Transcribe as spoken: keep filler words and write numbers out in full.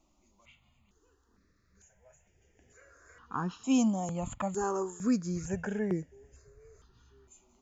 афина я сказала выйди из игры